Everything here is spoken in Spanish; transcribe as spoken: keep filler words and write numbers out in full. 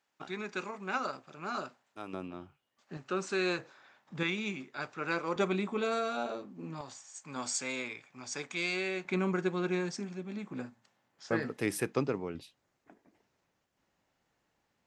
no tiene terror, nada, para nada. No, no, no. Entonces, de ahí a explorar otra película, no, no sé, no sé qué, qué nombre te podría decir de película. Sí. Te dice Thunderbolts.